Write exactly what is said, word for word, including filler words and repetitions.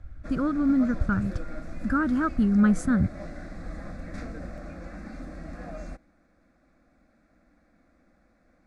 The old woman replied, "God help you, my son."